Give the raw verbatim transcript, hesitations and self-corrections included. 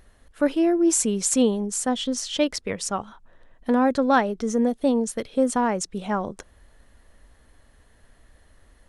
For here we see scenes such as Shakespeare saw, and our delight is in the things that his eyes beheld.